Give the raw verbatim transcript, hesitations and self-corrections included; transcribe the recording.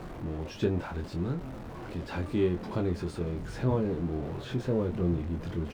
뭐 주제는 다르지만 자기의 북한에 있어서의 생활, 뭐 실생활 그런 얘기들을